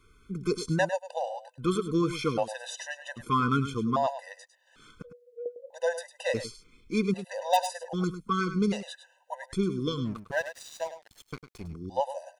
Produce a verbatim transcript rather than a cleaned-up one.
But Netpod doesn't go shop in a stringent financial market without a case, even if it lasted only five minutes, would be too long for any self-respecting lover.